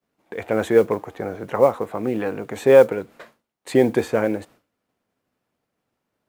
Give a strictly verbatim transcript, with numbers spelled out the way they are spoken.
está en la ciudad por cuestiones de trabajo, de familia, lo que sea, pero siente esa necesidad.